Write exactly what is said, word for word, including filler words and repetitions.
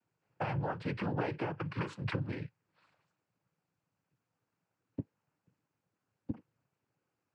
I want you to wake up and listen to me.